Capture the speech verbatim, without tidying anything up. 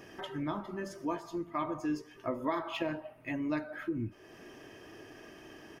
to the mountainous western provinces of Racha and Lechkhumi.